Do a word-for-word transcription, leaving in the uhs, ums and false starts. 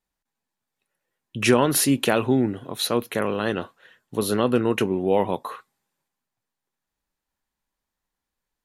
John C. Calhoun of South Carolina was another notable war hawk.